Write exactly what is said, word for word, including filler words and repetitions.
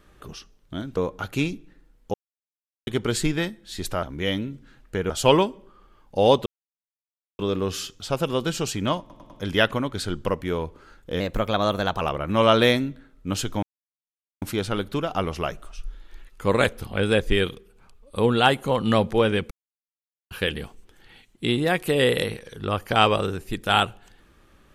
¿eh? Entonces, aquí, o que preside, si está bien, pero solo, o otro de los sacerdotes, o si no, el diácono, que es el propio eh, proclamador de la palabra. No la leen, no se confía esa lectura a los laicos. Correcto, es decir, un laico no puede proclamar el evangelio. Y ya que lo acaba de citar,